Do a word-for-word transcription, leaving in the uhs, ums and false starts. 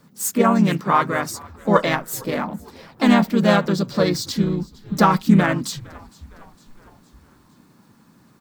scaling in progress, or at scale. And after that, there's a place to document